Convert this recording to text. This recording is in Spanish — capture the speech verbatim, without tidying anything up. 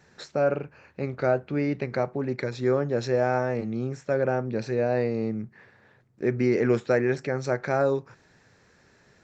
estar en cada tweet, en cada publicación, ya sea en Instagram, ya sea en, en vi- en los trailers que han sacado.